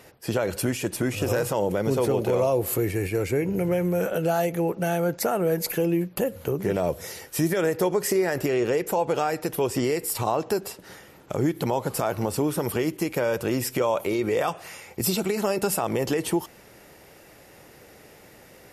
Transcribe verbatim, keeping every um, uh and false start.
Es ist eigentlich zwischen Zwischensaison, ja. wenn man und so, so will. Laufen ist es ja schöner, wenn man einen Eigen nehmen kann, wenn es keine Leute hat, oder? Genau. Sie sind ja dort oben gewesen, haben Ihre Rede vorbereitet, die Sie jetzt halten. Heute Morgen zeichnen wir es aus, am Freitag, dreißig Jahre E W R. Es ist ja gleich noch interessant. Wir haben letzte Woche